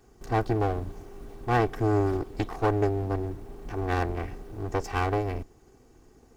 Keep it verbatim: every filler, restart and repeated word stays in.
เช้ากี่โมงไม่คืออีกคนนึงมันทำงานไงมันจะเช้าได้ไง